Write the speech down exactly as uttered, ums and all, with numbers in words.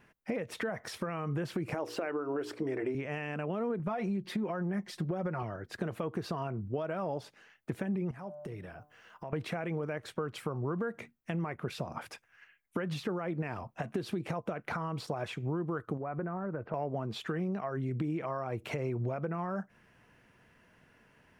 Hey, it's Drex from This Week Health, Cyber, and Risk Community, and I want to invite you to our next webinar. It's going to focus on what else? Defending health data. I'll be chatting with experts from Rubrik and Microsoft. Register right now at thisweekhealth.com slash Rubrik webinar. That's all one string, R U B R I K webinar.